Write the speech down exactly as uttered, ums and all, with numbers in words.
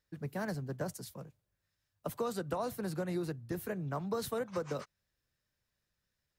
mechanism, the dust is for it. Of course, the dolphin is going to use a different numbers for it, but the